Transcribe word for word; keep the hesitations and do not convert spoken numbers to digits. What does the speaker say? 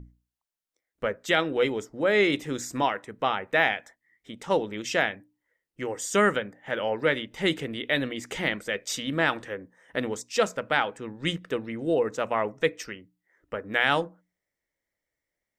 But Jiang Wei was way too smart to buy that. He told Liu Shan, "Your servant had already taken the enemy's camps at Qi Mountain and was just about to reap the rewards of our victory. But now..."